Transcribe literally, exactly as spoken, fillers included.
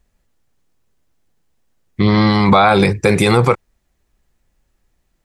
Mm, vale, te entiendo.